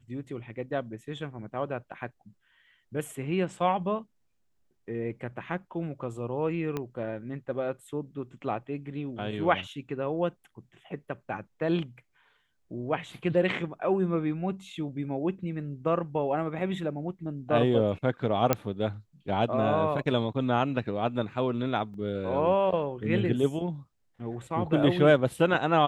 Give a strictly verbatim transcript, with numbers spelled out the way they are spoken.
ديوتي والحاجات دي على البلاي ستيشن، فمتعود على التحكم. بس هي صعبة آه، كتحكم وكزراير وكان انت بقى تصد وتطلع تجري، وفي ايوه. وحش كده هوت كنت في حتة بتاع التلج، ووحش كده رخم قوي ما بيموتش وبيموتني من ضربة، وانا ما بحبش لما اموت من ضربة ايوه دي. فاكره، عارفه ده. قعدنا اه. فاكر لما كنا عندك وقعدنا نحاول نلعب آه، اه غلس. ونغلبه. هو صعب وكل شويه، قوي. بس انا انا